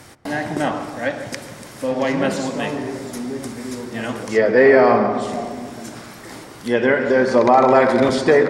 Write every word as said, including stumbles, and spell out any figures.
Knock him out, right? But why are you messing with me? You know? Yeah, they, um, yeah, there, there's a lot of lags. We're going to stay